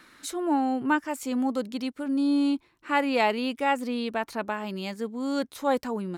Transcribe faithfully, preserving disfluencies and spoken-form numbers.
समाव माखासे मददगिरिफोरनि हारिआरि गाज्रि बाथ्रा बाहायनाया जोबोद सहायथावैमोन!